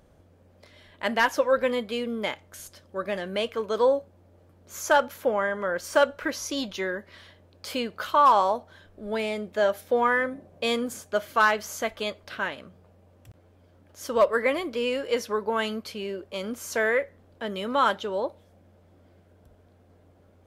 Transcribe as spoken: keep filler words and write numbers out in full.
And that's what we're going to do next. We're going to make a little subform or sub-procedure to call when the form ends the five second time. So what we're going to do is we're going to insert a new module.